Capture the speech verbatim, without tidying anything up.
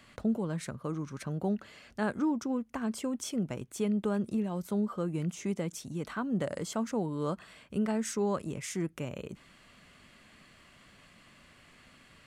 通过了审核入驻成功。那入驻大邱庆北尖端医疗综合园区的企业，他们的销售额应该说也是给